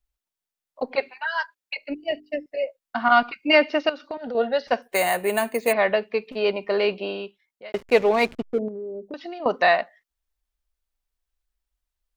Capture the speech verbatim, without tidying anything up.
और कितना कितनी अच्छे से, हाँ कितने अच्छे से उसको हम धुल भी सकते हैं बिना किसी हेडक के कि ये निकलेगी या इसके रोए खींचेंगे, कुछ नहीं होता है।